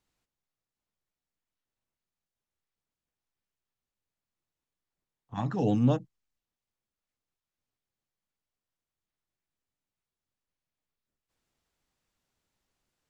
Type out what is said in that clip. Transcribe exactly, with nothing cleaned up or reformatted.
Kanka onlar